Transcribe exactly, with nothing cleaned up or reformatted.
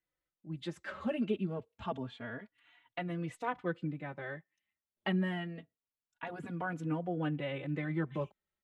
we just couldn't get you a publisher. And then we stopped working together. And then I was in Barnes and Noble one day and there your book